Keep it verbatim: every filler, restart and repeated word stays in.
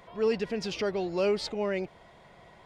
Really defensive struggle, low scoring.